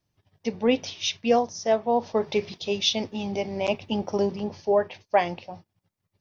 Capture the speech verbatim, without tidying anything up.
The British built several fortifications in the neck including Fort Franklin.